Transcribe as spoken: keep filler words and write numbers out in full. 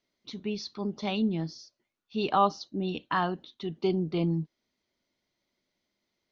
To be spontaneous, he asked me out to Din Din.